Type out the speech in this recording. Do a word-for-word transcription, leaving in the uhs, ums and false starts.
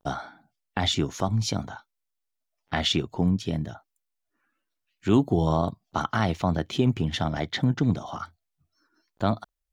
啊，爱是有方向的，爱是有空间的。如果把爱放在天平上来称重的话，当